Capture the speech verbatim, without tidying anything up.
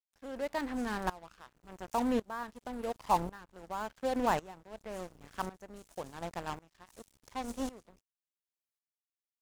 คือด้วยการทำงานเราอะค่ะมันจะต้องมีบ้างที่ต้องยกของหนักหรือว่าเคลื่อนไหวอย่างรวดเร็วอย่างเงี้ยค่ะมันจะมีผลอะไรกับเราไหมคะไอ้แท่นที่อยู่ตรง